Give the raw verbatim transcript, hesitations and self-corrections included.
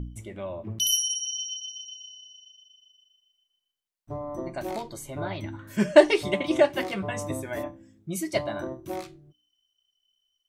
ですけど、なんかコート狭いな。左側だけマジで狭いな。ミスっちゃったな。